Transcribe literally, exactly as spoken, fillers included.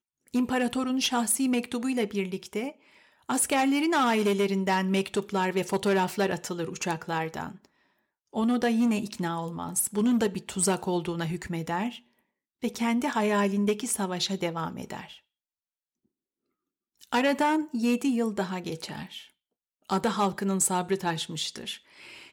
İmparatorun şahsi mektubuyla birlikte askerlerin ailelerinden mektuplar ve fotoğraflar atılır uçaklardan. Onu da yine ikna olmaz, bunun da bir tuzak olduğuna hükmeder ve kendi hayalindeki savaşa devam eder. Aradan yedi yıl daha geçer. Ada halkının sabrı taşmıştır.